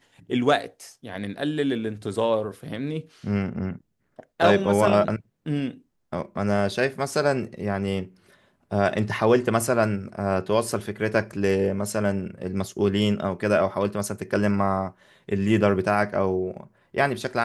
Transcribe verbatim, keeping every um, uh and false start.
الوقت، يعني نقلل الانتظار، فاهمني؟ امم او طيب هو مثلا. انا مم. أنا شايف مثلا يعني آه، انت حاولت مثلا آه، توصل فكرتك لمثلا المسؤولين او كده، او حاولت مثلا تتكلم مع الليدر بتاعك، او يعني بشكل